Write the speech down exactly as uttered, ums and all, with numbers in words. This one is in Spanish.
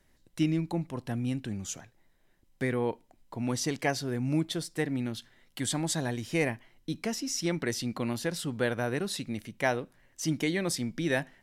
tiene un comportamiento inusual. Pero, como es el caso de muchos términos que usamos a la ligera y casi siempre sin conocer su verdadero significado, sin que ello nos impida